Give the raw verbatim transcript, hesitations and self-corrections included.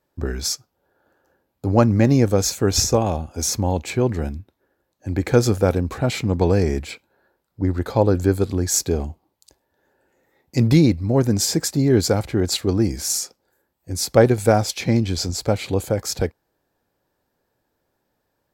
The one many of us first saw as small children, and because of that impressionable age, we recall it vividly still. Indeed, more than sixty years after its release, in spite of vast changes in special effects technology,